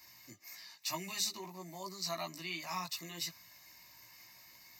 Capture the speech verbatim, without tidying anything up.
정부에서도 그렇고 모든 사람들이 야 청년실